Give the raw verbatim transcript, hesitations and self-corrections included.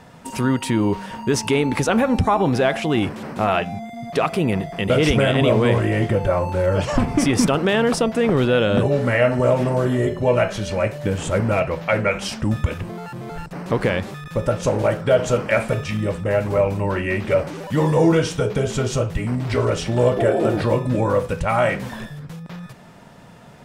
through to this game because I'm having problems actually uh, ducking and, and hitting in any way. That's Manuel Noriega down there. Is he a stuntman or something, or was that a? No, Manuel Noriega. Well, that's his likeness. I'm not. A, I'm not stupid. Okay. But that's a like. That's an effigy of Manuel Noriega. You'll notice that this is a dangerous look at the drug war of the time.